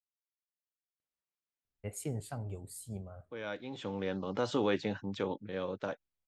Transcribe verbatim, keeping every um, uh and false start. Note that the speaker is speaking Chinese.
线上游戏吗？会啊，英雄联盟，但是我已经很久没有打